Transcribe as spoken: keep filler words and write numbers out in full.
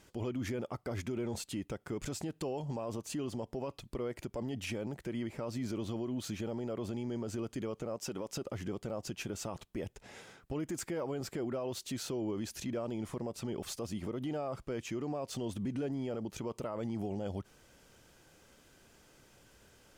pohledu žen a každodennosti. Tak přesně to má za cíl zmapovat projekt Paměť žen, který vychází z rozhovorů s ženami narozenými mezi lety devatenáct set dvacet až devatenáct set šedesát pět. Politické a vojenské události jsou vystřídány informacemi o vztazích v rodinách, péči o domácnost, bydlení a nebo třeba trávení volného